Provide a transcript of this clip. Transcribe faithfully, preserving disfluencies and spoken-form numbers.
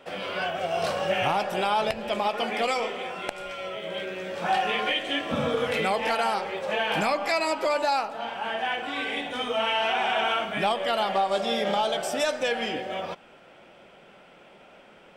हाथ नाल इंतमातम करो नौकरा नौकरा तोड़ा नौकरा बाबा जी मालिक सियत देवी